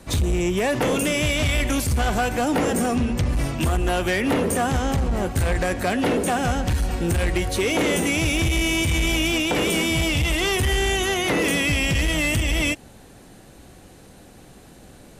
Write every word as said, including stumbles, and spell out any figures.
చేయదు నేడు సహగమనం మన వెంట కడకంట నడిచేది